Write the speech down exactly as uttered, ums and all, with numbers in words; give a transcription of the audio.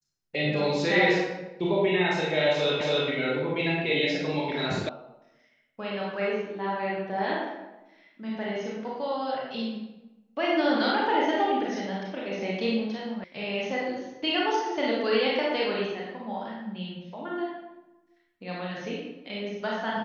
Entonces, Claro. ¿tú qué opinas acerca de eso, de eso de primero? ¿Tú qué opinas que ella sea como que tan aceptada? Bueno, pues la verdad me parece un poco, im- pues no, no me parece tan impresionante porque sé que hay muchas mujeres, eh, se l- digamos que se le podría categorizar como ninfómana, digámoslo así. Es bastante